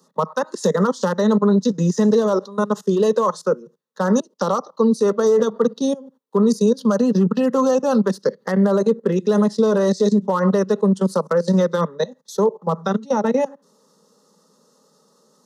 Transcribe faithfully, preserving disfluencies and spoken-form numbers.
మొత్తానికి second half start అయినప్పటి నుంచి డీసెంట్ గా వెళ్తుందన్న ఫీల్ అయితే వస్తుంది. కానీ తర్వాత కొంతసేపు అయ్యేటప్పటికి కొన్ని సీన్స్ మరీ రిపిటేటివ్ గా అయితే అనిపిస్తాయి. అండ్ అలాగే ప్రీ క్లైమాక్స్ లో రేస్ చేసిన పాయింట్ అయితే కొంచెం సర్ప్రైజింగ్ అయితే ఉంది. సో మొత్తానికి అలాగే